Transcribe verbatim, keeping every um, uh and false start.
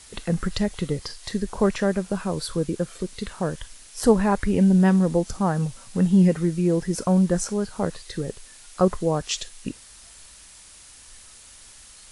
and protected it to the courtyard of the house where the afflicted heart, so happy in the memorable time when he had revealed his own desolate heart to it, outwatched the